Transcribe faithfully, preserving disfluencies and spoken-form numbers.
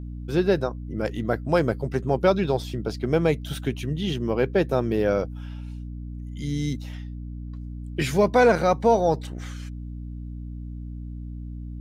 The Dead, hein. Il m'a, il m'a, moi, il m'a complètement perdu dans ce film, parce que même avec tout ce que tu me dis, je me répète, hein, mais euh, il... je vois pas le rapport entre...